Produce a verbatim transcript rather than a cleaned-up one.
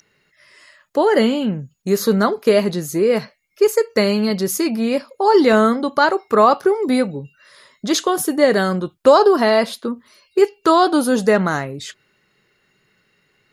Porém, isso não quer dizer que se tenha de seguir olhando para o próprio umbigo, desconsiderando todo o resto e todos os demais.